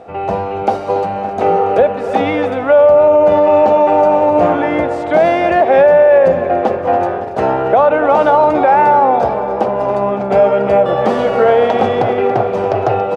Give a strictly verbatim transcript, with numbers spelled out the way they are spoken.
If he sees the road leads straight ahead, gotta run on down, never, never be afraid.